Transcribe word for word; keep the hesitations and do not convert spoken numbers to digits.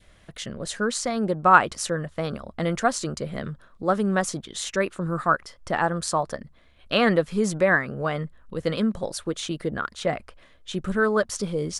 action was her saying goodbye to Sir Nathaniel and entrusting to him loving messages straight from her heart to Adam Salton, and of his bearing when, with an impulse which she could not check, she put her lips to his